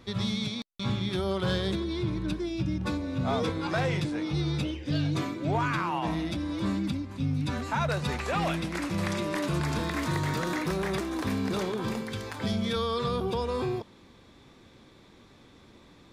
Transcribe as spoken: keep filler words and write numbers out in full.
Amazing. Wow. How does he do it?